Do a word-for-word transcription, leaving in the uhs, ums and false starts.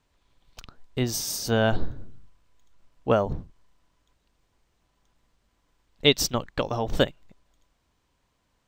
is, uh, well, it's not got the whole thing.